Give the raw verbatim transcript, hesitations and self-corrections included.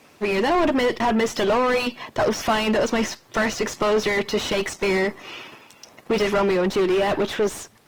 year. Then I would have had Mister Laurie. That was fine. That was my first exposure to Shakespeare. We did Romeo and Juliet, which was